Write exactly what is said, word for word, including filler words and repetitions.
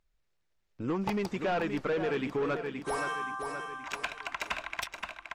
Non dimenticare di premere l'icona